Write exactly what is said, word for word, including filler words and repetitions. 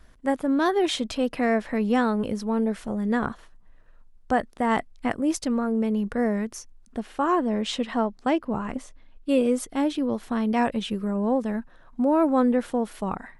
That the mother should take care of her young is wonderful enough, but that, at least among many birds, the father should help likewise is, as you will find out as you grow older, more wonderful far.